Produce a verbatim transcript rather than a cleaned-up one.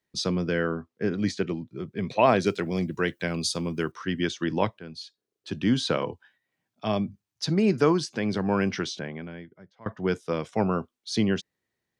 some of their, at least it implies that they're willing to break down some of their previous reluctance to do so. Um, to me, those things are more interesting. And I, I talked with a former senior